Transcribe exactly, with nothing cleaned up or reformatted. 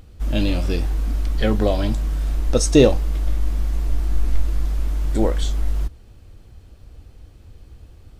any of the air blowing, but still it works.